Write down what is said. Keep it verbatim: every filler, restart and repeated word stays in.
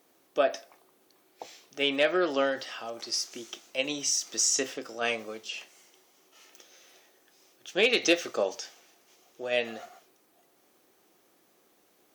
But they never learned how to speak any specific language, which made it difficult when